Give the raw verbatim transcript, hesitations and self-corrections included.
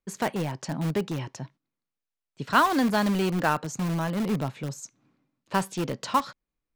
es verehrte und begehrte. Die Frauen in seinem Leben gab es nun mal in Überfluss. Fast jede Tochter